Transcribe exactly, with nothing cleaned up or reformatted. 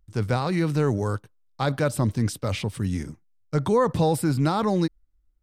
the value of their work, I've got something special for you. Agorapulse is not only